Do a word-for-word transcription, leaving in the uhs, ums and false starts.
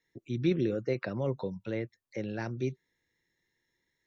i biblioteca molt complet en l'àmbit